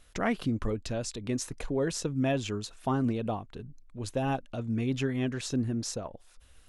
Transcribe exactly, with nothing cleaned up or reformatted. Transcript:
striking protest against the coercive measures finally adopted was that of Major Anderson himself.